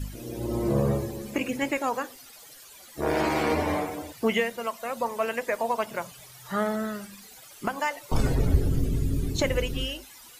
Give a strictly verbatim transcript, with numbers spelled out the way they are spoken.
फिर किसने फेंका होगा? मुझे ऐसा लगता है बंगाल ने फेंका होगा कचरा। हाँ बंगाल। शर्वरी जी